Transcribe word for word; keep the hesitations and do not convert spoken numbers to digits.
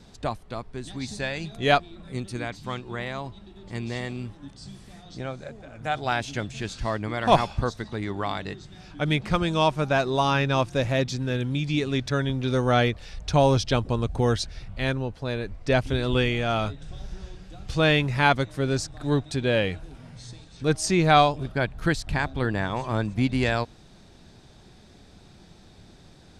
stuffed up, as we say. Yep. Into that front rail, and then, you know, that, that last jump's just hard, no matter oh. how perfectly you ride it. I mean, coming off of that line off the hedge and then immediately turning to the right, tallest jump on the course. Animal Planet definitely uh, playing havoc for this group today. Let's see how... We've got Chris Kapler now on V D L.